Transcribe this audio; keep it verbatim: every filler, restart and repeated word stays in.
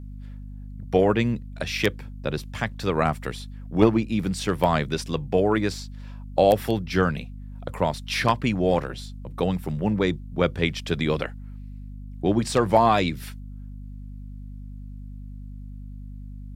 boarding a ship that is packed to the rafters. Will we even survive this laborious, awful journey across choppy waters of going from one web page to the other? Will we survive?